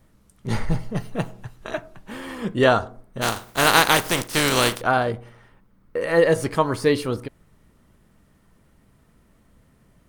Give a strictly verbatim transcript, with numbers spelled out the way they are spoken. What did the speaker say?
Yeah, yeah, and I, I think too. Like I, as the conversation was